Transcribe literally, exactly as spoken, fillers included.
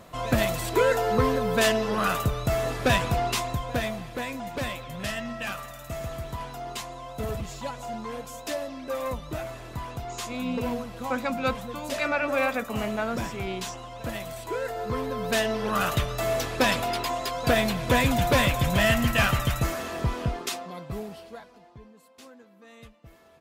Bang, skirt, bring the van around. Bang, bang, bang, bang, man down. thirty shots in the extendo. Sí, por ejemplo, ¿tú qué me hubieras recomendado si... Bang, skirt, bring the van around. Bang, bang, bang, bang, man down.